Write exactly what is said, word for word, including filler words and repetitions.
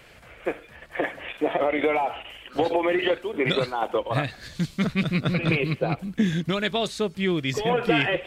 no, ritornato. Buon pomeriggio a tutti, ritornato. Ora. No. Non ne posso più di Cosa sentire. È